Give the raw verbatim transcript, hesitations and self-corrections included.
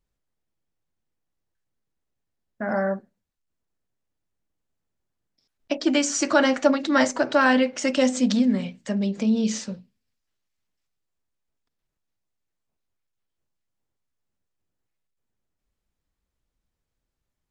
Tá. É que daí isso se conecta muito mais com a tua área que você quer seguir, né? Também tem isso.